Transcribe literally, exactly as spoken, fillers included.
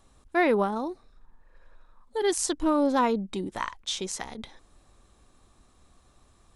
Very well. Let us suppose I do that, she said.